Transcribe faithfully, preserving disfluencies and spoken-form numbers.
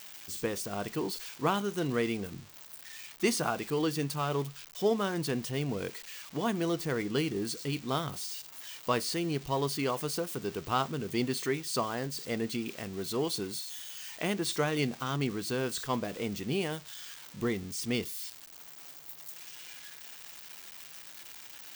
best articles rather than reading them. This article is entitled Hormones and Teamwork, Why Military Leaders Eat Last, by Senior Policy Officer for the Department of Industry, Science, Energy and Resources and Australian Army Reserves Combat Engineer, Bryn Smith.